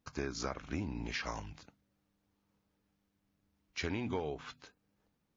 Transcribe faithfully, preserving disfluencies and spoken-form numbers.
تخت زرین نشاند. چنین گفت